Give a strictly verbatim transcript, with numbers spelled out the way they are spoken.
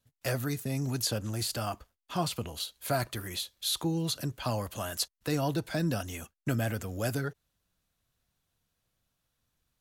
everything would suddenly stop. Hospitals, factories, schools, and power plants, they all depend on you, no matter the weather